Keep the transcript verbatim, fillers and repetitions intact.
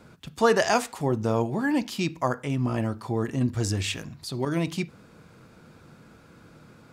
To play the F chord though, we're going to keep our A minor chord in position. So we're going to keep